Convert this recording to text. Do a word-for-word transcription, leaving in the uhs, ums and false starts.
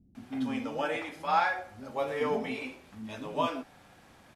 between the one eighty-five and what they owe me and the one